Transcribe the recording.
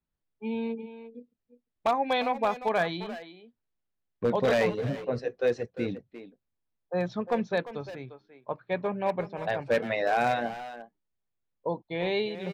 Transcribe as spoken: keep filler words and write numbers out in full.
Mm, más o menos vas por ahí. Voy por Otros ahí, es un concepto de ese estilo. eh, son conceptos, sí. Objetos no, personas La tampoco. enfermedad, Ok, los